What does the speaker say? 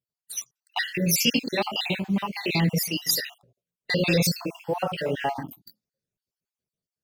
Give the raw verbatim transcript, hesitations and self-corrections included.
Al principio ellos no querían decirse, pero les tocó a Keolah.